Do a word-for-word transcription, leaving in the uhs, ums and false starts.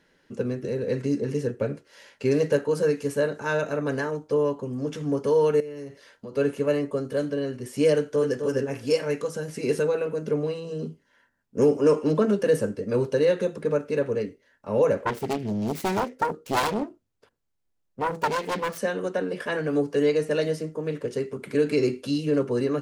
También el, el, di- el diesel punk, que viene esta cosa de que se ar- a- arman autos con muchos motores, motores que van encontrando en el desierto después de la guerra y cosas así. Esa weá lo encuentro muy... No, no, lo encuentro interesante. Me gustaría que, que partiera por ahí. Ahora, ¿cuál sería el inicio de esto? Claro. Me gustaría que no sea algo tan lejano, no me gustaría que sea el año cinco mil, ¿cachai? Porque creo que de aquí yo no podría